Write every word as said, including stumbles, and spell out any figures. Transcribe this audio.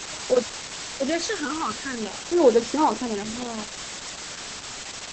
我我觉得是很好看的，就是我觉得挺好看的。然后